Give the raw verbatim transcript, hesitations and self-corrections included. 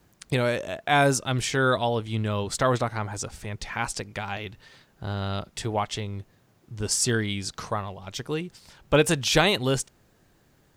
you know, as I'm sure all of you know, Star Wars dot com has a fantastic guide uh, to watching the series chronologically, but it's a giant list